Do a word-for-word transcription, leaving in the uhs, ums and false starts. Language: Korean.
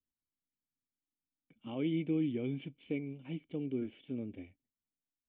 아이돌 연습생 할 정도의 수준은 돼.